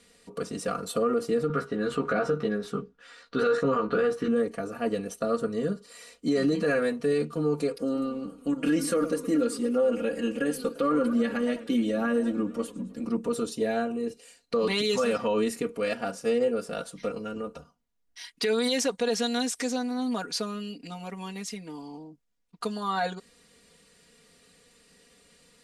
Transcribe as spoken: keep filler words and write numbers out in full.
Pues si se van solos y eso, pues tienen su casa, tienen su... Tú sabes cómo son todo ese estilo de casas allá en Estados Unidos. Y es literalmente como que un, un resort estilo cielo del re- el resto. Todos los días hay actividades, grupos, grupos sociales, todo Ve, y tipo eso, de hobbies que puedes hacer. O sea, súper una nota. yo vi eso, pero eso no es que son unos mor- son no mormones, sino como algo